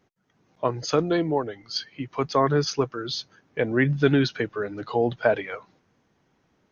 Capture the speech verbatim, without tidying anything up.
On Sunday mornings he puts on his slippers and reads the newspaper in the cold patio.